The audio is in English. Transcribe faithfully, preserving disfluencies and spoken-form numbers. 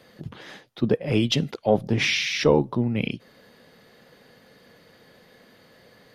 to the agent of the shogunate.